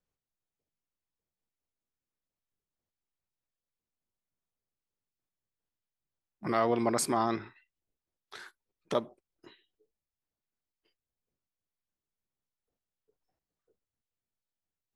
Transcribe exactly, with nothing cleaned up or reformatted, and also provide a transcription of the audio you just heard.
انا اول مره اسمع عنه. طب.